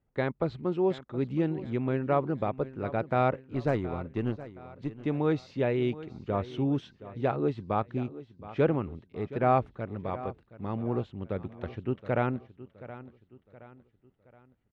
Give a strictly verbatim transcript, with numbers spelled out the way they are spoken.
Campus منٛز اوس قٲدیَن یہِ مانٛراونہٕ باپتھ لگاتار اِزاہ یِوان دِنہٕ زِ تِم ٲسۍ سی آئی اے یِکۍ جاسوٗس یا ٲسۍ باقٕے جرمن ہُنٛد اعتراف کرنہٕ باپتھ معموٗلس مُطٲبِق تشدُد کران۔